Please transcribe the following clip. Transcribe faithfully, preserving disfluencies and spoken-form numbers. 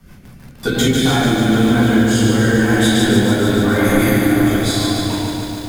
The two sides of the measures were next to the weather brain.